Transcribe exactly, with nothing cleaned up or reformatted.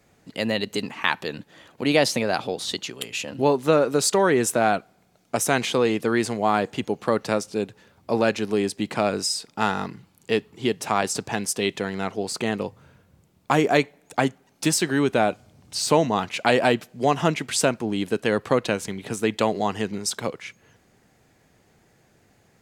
and then it didn't happen. What do you guys think of that whole situation? Well, the, the story is that essentially the reason why people protested allegedly is because um, it he had ties to Penn State during that whole scandal. I I, I disagree with that so much. I, I one hundred percent believe that they are protesting because they don't want him as coach.